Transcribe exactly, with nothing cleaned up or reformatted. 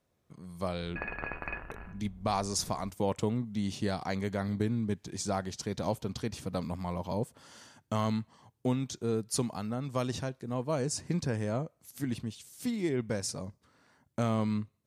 weil die Basisverantwortung, die ich hier eingegangen bin, mit ich sage, ich trete auf, dann trete ich verdammt nochmal auch auf. Ähm, und äh, zum anderen, weil ich halt genau weiß, hinterher fühle ich mich viel besser. Ähm,